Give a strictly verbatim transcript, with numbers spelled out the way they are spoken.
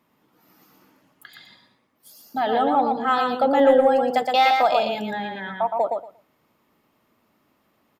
แต่เรื่องหลงทางก็ไม่รู้ว่าจะแก้ตัวเองยังไงนะก็กด